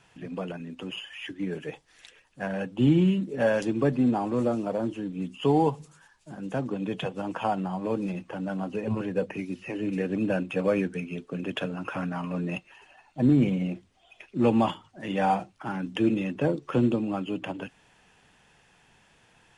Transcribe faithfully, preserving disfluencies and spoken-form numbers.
림발라니 또 슈기요레 디 림바디 나로라 ngaran주기 조 안다 건데 타잔카 나로니 탄다가조 에머리다 페기 세리레 림단 제바요 베기 건데 타잔카 나로니 아니 로마 야 두니에다 컨돔 가조 탄다